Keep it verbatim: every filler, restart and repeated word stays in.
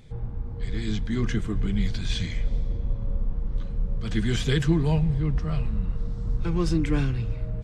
It is beautiful beneath the sea. But if you stay too long, you'll drown. I wasn't drowning.